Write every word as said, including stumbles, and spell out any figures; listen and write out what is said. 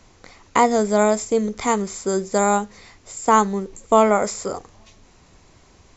At the same time the sum follows.